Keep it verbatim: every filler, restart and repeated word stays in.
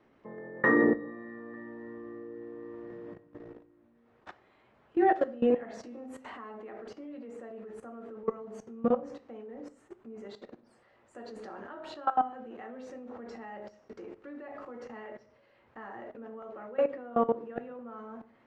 Here at Levine, our students have the opportunity to study with some of the world's most famous musicians, such as Dawn Upshaw, the Emerson Quartet, the Dave Brubeck Quartet, uh, Manuel Barrueco, Yo-Yo Ma,